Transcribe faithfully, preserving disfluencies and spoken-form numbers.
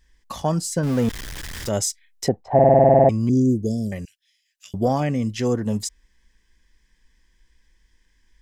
constantly us to take new wine, wine in Jordan of